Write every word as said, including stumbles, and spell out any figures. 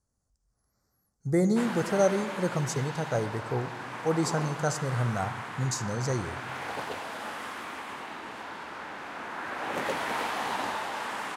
बेनि बोथोरारि रोखोमसेनि थाखाय बेखौ ओडिशानि काश्मीर होनना मिन्थिनाय जायो।